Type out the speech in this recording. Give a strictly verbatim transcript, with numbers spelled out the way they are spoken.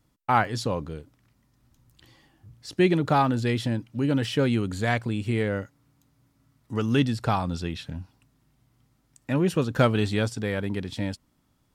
All right, it's all good. Speaking of colonization, we're going to show you exactly here religious colonization. And we were supposed to cover this yesterday. I didn't get a chance.